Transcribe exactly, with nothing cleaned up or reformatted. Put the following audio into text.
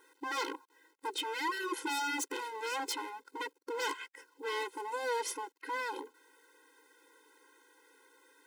Now, the geranium flowers in winter look black, while the leaves look green.